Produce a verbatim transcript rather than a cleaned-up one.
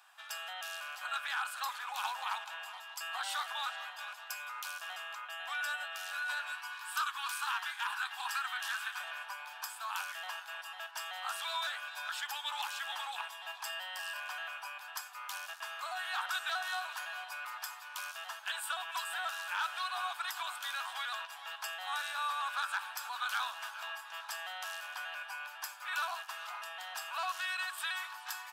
انا في عرس خالتي روحوا روحوا الشكمان كلنا كلنا سرقوا صاحبي احلى كوافير في الجزيره صاحبي اسواوي شيبوا مروح شيبوا مروح هاي يا احمد هاي عصام نصير عبدونا وافريكوس بين خويا هيا فتح ومنعود